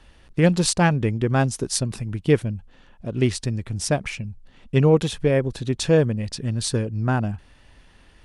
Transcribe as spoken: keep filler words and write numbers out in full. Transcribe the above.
The understanding demands that something be given, at least in the conception, in order to be able to determine it in a certain manner.